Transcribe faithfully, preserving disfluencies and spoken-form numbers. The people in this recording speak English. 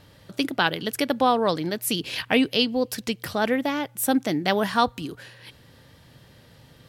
Think about it. Let's get the ball rolling. Let's see. Are you able to declutter that? Something that will help you.